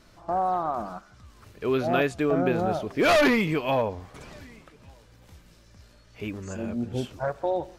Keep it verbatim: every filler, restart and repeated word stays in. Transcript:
Ah. It was oh, nice doing business know. with you. Oh, hate when that so happens. You hate purple?